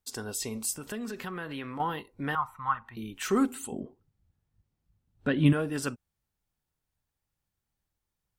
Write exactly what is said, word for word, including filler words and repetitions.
in a sense. The things that come out of your mi- mouth might be truthful, but you know there's a